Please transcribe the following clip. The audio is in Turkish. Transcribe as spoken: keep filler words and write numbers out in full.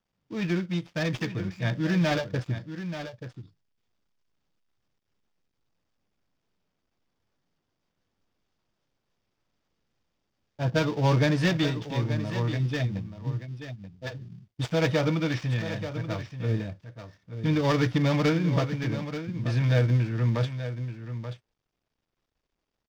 uyduruk bir iddiaya bir şey koymuş. Yani ürünle alakası yok. Ürünle alakası yok. Yani tabii organize bir tabii, şey organize bunlar, organize yenmedim. Organize yenmedim. Yani bir sonraki adımı da düşünüyor. Yani. Adımı da düşünüyor. Öyle. Öyle. Şimdi oradaki memura dedim, bakın dedim, bizim verdiğimiz ürün baş, bizim verdiğimiz ürün baş.